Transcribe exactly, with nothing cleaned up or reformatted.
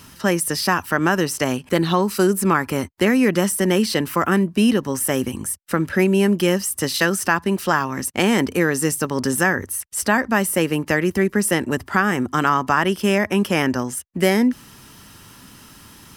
place to shop for Mother's Day than Whole Foods Market. They're your destination for unbeatable savings, from premium gifts to show-stopping flowers and irresistible desserts. Start by saving thirty-three percent with Prime on all body care and candles. Then